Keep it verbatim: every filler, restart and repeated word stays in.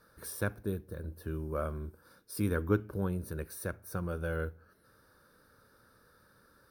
accept it and to um, see their good points and accept some of their